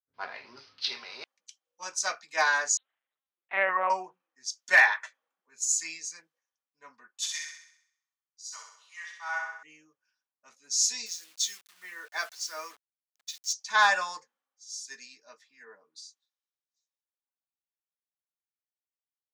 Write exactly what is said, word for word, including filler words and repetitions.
My name's Jimmy. What's up, you guys? Arrow is back with season number two. So here's my review of the season two premiere episode, which is titled City of Heroes.